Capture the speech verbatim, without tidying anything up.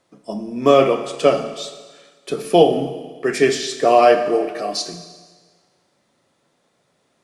on Murdoch's terms to form British Sky Broadcasting.